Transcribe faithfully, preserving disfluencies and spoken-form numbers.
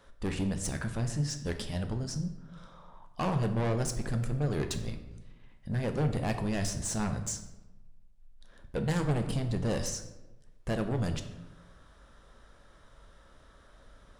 Their human sacrifices, their cannibalism, all had more or less become familiar to me, and I had learned to acquiesce in silence. But now when it came to this, that a woman